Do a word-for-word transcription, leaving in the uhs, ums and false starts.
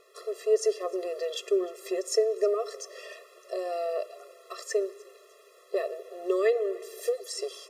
achtundvierzig haben die den Stuhl vierzehn gemacht, äh, achtzehnhundertneunundfünfzig